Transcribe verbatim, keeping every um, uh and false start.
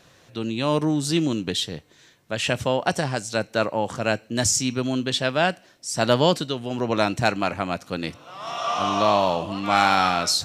دنیا روزیمون بشه و شفاعت حضرت در آخرت نصیبمون بشود، صلوات دوم رو بلندتر مرحمت کنید. اللهم